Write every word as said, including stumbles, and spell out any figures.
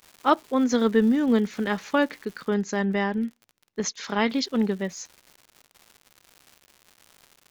Ob unsere Bemühungen von Erfolg gekrönt sein werden, ist freilich ungewiss.